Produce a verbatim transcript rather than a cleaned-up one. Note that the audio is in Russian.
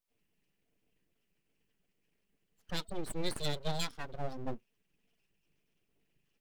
В каком смысле одинаха дружбы?